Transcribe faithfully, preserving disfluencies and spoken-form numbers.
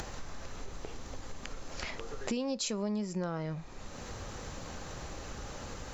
ты ничего не знаю